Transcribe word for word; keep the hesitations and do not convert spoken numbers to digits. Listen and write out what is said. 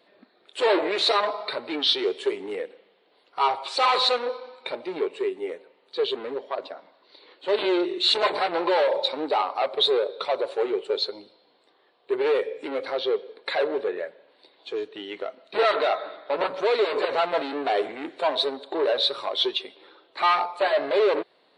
做鱼商肯定是有罪孽的，啊，杀生肯定有罪孽的，这是没有话讲的。所以希望他能够成长，而不是靠着佛友做生意，对不对？因为他是开悟的人，这是第一个。第二个，我们佛友在他那里买鱼放生固然是好事情，他在没有